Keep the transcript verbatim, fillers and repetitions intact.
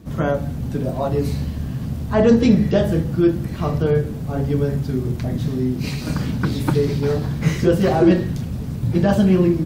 prep to the audience. I don't think that's a good counter argument to actually say, you know, seriously, I mean, it doesn't really